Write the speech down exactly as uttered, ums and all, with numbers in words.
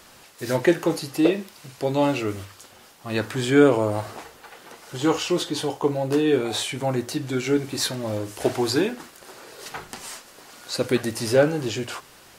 et dans quelle quantité pendant un jeûne. Alors, il y a plusieurs, euh, plusieurs choses qui sont recommandées euh, suivant les types de jeûnes qui sont euh, proposés. Ça peut être des tisanes, des jus de fruits.